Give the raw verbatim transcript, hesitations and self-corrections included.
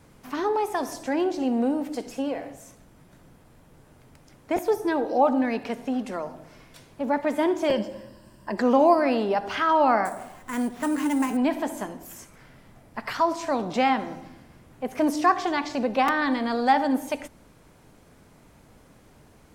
I found myself strangely moved to tears. This was no ordinary cathedral. It represented a glory, a power, and some kind of magnificence, a cultural gem. Its construction actually began in eleven sixty.